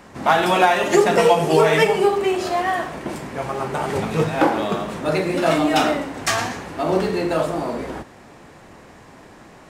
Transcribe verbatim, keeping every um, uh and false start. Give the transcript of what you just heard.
Baliwala yun kaysa naman buhay mo. U P siya. Kaya malandalo. Bakit three thousand ka? Mabuti three thousand, okay.